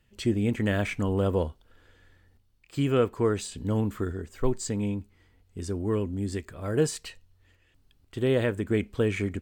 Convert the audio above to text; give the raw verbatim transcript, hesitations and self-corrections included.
to the international level. Kiva, of course, known for her throat singing, is a world music artist. Today I have the great pleasure to